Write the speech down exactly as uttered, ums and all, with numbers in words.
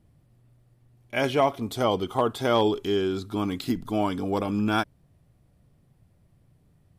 As y'all can tell, the cartel is going to keep going, and what I'm not